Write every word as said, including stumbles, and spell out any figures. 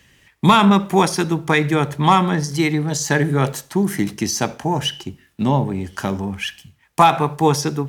Мама по саду пойдет, мама с дерева сорвет туфельки, сапожки, новые колошки. Папа по саду